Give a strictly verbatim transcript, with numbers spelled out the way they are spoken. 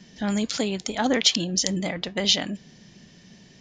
only played the other teams in their division.